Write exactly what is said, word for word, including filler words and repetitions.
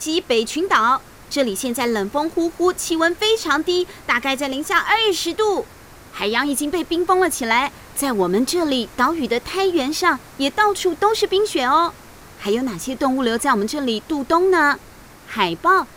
西北群岛，这里现在冷风呼呼，气温非常低，大概在零下二十度，海洋已经被冰封了起来。在我们这里岛屿的苔原上，也到处都是冰雪哦。还有哪些动物留在我们这里度冬呢？海豹